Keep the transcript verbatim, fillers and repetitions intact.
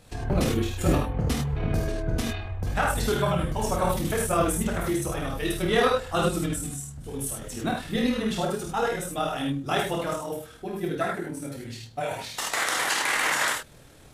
Natürlich, genau. Herzlich willkommen im ausverkauften Festsaal des Mietercafés zu einer Weltpremiere, also zumindest für uns zwei jetzt hier. Ne? Wir nehmen nämlich heute zum allerersten Mal einen Live-Podcast auf und wir bedanken uns natürlich bei euch.